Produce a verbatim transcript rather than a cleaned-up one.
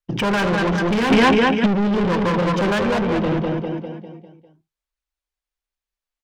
Pertsonari guztiak, hirurogiko pertsonariak dira.